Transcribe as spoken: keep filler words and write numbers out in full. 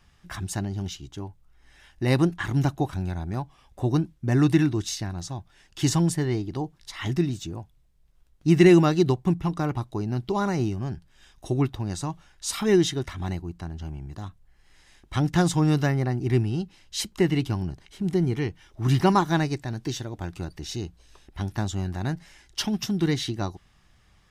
감싸는 형식이죠. 랩은 아름답고 강렬하며 곡은 멜로디를 놓치지 않아서 기성세대에게도 잘 들리지요. 이들의 음악이 높은 평가를 받고 있는 또 하나의 이유는 곡을 통해서 사회의식을 담아내고 있다는 점입니다. 방탄소년단이라는 이름이 십 대들이 겪는 힘든 일을 우리가 막아내겠다는 뜻이라고 밝혀왔듯이 방탄소년단은 청춘들의 시각,